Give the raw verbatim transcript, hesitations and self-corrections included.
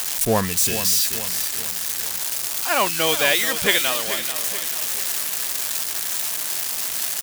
performances. I don't know that. You're going to pick another one.